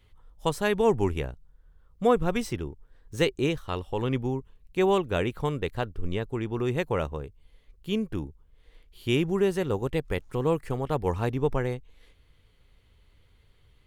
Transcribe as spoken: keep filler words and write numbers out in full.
সঁচাই বৰ বঢ়িয়া! মই ভাবিছিলো যে এই সালসলনিবোৰ কেৱল গাড়ীখন দেখাত ধুনীয়া কৰিবলৈহে কৰা হয়, কিন্তু সেইবোৰে যে লগতে পেট্ৰলৰ ক্ষমতা বঢ়াই দিব পাৰে।